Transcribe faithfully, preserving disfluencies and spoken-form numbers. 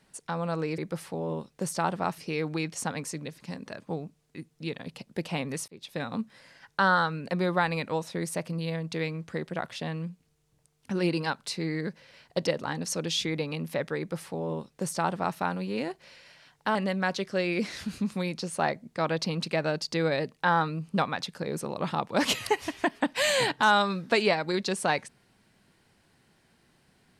I want to leave you before the start of Off Here with something significant that will, you know, became this feature film. Um, and we were running it all through second year and doing pre-production leading up to a deadline of sort of shooting in February before the start of our final year. And then magically we just like got a team together to do it. Um, not magically, it was a lot of hard work. um, but yeah, we were just like